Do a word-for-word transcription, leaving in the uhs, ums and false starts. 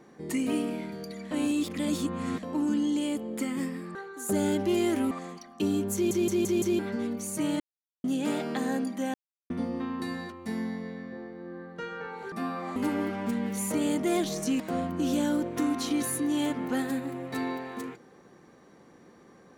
Ты выиграй у лета, заберу и ти-ти-ти-ти все не отдам. Все дожди я у тучи с неба.